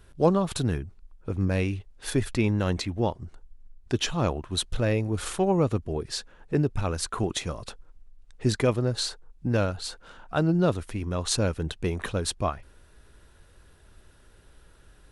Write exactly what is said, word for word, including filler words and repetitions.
One afternoon of May fifteen ninety-one, the child was playing with four other boys in the palace courtyard, his governess, nurse, and another female servant being close by.